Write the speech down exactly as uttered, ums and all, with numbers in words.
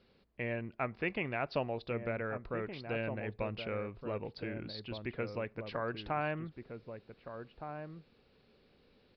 And I'm thinking that's almost a better approach than a bunch of level twos, just because like the charge time, because like the charge time